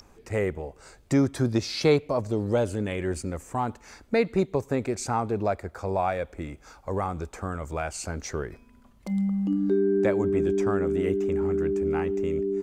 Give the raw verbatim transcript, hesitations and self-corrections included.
table due to the shape of the resonators in the front made people think it sounded like a calliope around the turn of last century. That would be the turn of the eighteen hundred to nineteen